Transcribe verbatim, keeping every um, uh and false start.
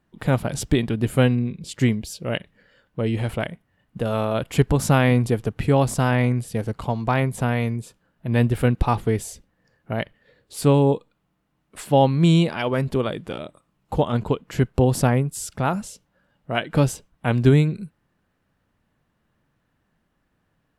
kind of like split into different streams, right? Where you have like the triple science, you have the pure science, you have the combined science, and then different pathways, right? So for me, I went to like the quote unquote triple science class, right? Because I'm doing